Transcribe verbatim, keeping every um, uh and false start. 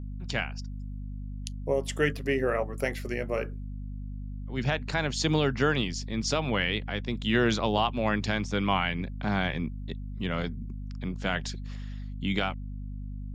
podcast. Well, it's great to be here, Albert. Thanks for the invite. We've had kind of similar journeys in some way. I think yours a lot more intense than mine. Uh, and, you know, in fact, you got